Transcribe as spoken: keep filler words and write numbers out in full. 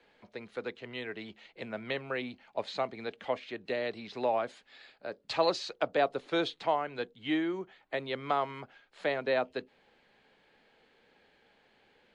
Something for the community in the memory of something that cost your dad his life. Uh, tell us about the first time that you and your mum found out that